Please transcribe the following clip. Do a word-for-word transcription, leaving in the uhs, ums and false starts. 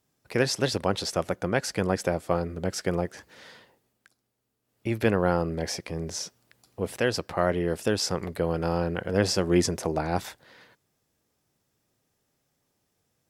Okay, there's there's a bunch of stuff. Like the Mexican likes to have fun. The Mexican likes. You've been around Mexicans. If there's a party or if there's something going on or there's a reason to laugh,